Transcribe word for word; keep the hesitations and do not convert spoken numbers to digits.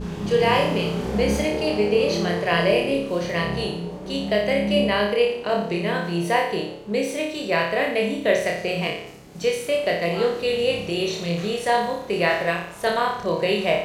जुलाई में मिस्र के विदेश मंत्रालय ने घोषणा की कि कतर के नागरिक अब बिना वीज़ा के मिस्र की यात्रा नहीं कर सकते हैं, जिससे कतरियों के लिए देश में वीज़ा मुक्त यात्रा समाप्त हो गई है।